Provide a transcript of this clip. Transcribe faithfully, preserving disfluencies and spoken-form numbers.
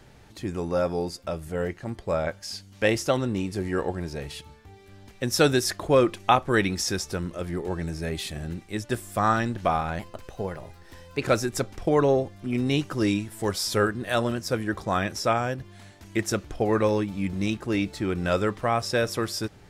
to the levels of very complex based on the needs of your organization. And so this, quote, operating system of your organization is defined by a portal, because it's a portal uniquely for certain elements of your client side. It's a portal uniquely to another process or system.